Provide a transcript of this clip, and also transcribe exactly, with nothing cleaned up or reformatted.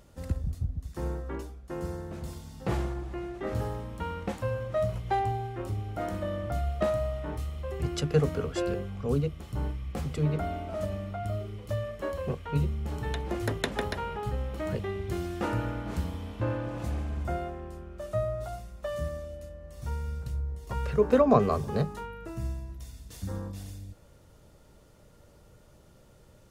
めっちゃペロペロしてる。ほらおいで、こっちおいで、ほらおいで。はい、ペロペロマンなのね。